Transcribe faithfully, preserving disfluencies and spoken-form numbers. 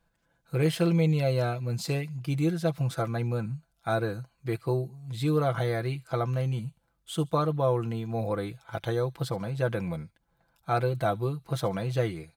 रेसलमेनियाया मोनसे गिदिर जाफुंसारनायमोन आरो बेखौ जिउराहायारि खालामनायनि सुपार बाउलनि महरै हाथाइआव फोसावनाय जादोंमोन आरो दाबो फोसावनाय जायो।